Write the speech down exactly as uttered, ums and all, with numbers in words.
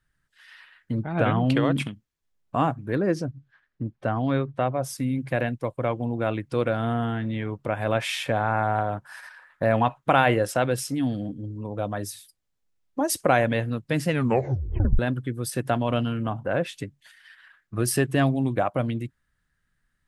Caramba, que Então, ótimo. ah, beleza. Então eu tava assim, querendo procurar algum lugar litorâneo para relaxar, é uma praia, sabe assim, um, um lugar mais mais praia mesmo. Pensei no Nor- Lembro que você tá morando no Nordeste. Você tem algum lugar para me indicar?